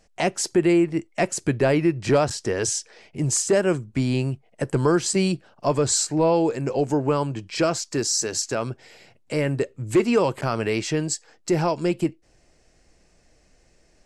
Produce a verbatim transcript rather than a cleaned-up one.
expedited, expedited justice instead of being at the mercy of a slow and overwhelmed justice system and video accommodations to help make it